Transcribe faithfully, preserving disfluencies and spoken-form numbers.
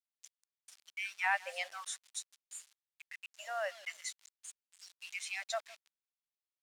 ella teniendo sus, sus permitido desde sus dos mil dieciocho